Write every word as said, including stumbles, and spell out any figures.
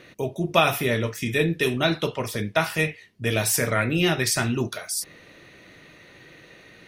Ocupa hacia el occidente un alto porcentaje de la serranía de San Lucas.